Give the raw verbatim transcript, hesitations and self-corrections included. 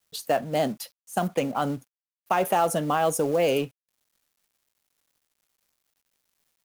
that meant something on five thousand miles away